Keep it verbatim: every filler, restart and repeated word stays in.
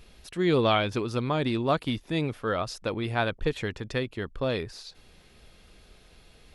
realize it was a mighty lucky thing for us that we had a pitcher to take your place.